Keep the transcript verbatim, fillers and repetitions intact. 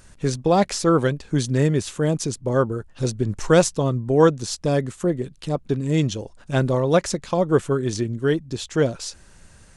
His black servant, whose name is Francis Barber, has been pressed on board the Stag frigate Captain Angel, and our lexicographer is in great distress.